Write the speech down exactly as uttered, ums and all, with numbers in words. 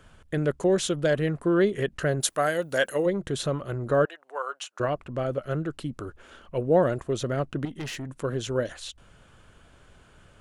In the course of that inquiry, it transpired that owing to some unguarded words dropped by the underkeeper, a warrant was about to be issued for his arrest.